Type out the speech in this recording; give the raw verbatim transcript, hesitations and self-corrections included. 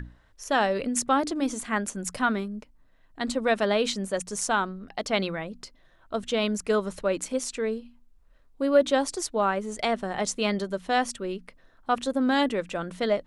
So, in spite of Missus Hanson's coming, and to revelations as to some, at any rate, of James Gilverthwaite's history, we were just as wise as ever at the end of the first week after the murder of John Philip.